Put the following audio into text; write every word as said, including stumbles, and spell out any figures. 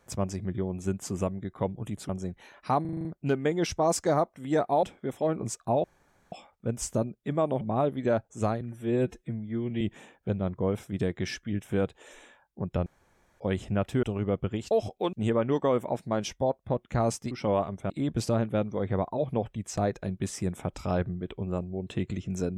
zwanzig Millionen sind zusammengekommen und die zu ansehen. Haben eine Menge Spaß gehabt, wir auch. Wir freuen uns auch, wenn es dann immer noch mal wieder sein wird im Juni, wenn dann Golf wieder gespielt wird und dann euch natürlich darüber berichten. Auch unten hier bei Nur Golf auf meinen Sportpodcast, die Zuschauer am Fernsehen. Bis dahin werden wir euch aber auch noch die Zeit ein bisschen vertreiben mit unseren montäglichen Sendungen.